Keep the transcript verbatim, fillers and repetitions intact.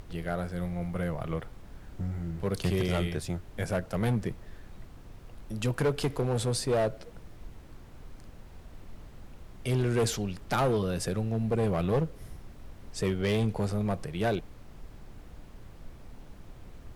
llegar a ser un hombre de valor. Mm, porque qué interesante, sí. Exactamente. Yo creo que como sociedad el resultado de ser un hombre de valor se ve en cosas materiales.